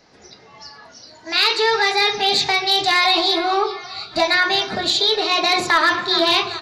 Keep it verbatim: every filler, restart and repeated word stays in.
मैं जो गजल पेश करने जा रही हूँ जनाबे खुर्शीद हैदर साहब की है।